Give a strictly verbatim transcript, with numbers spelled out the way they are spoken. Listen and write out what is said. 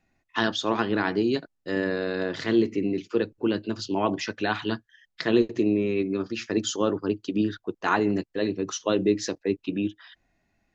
حاجه بصراحه غير عاديه. آه، خلت ان الفرق كلها تنافس مع بعض بشكل احلى. خلت ان ما فيش فريق صغير وفريق كبير، كنت عادي انك تلاقي فريق صغير بيكسب فريق كبير.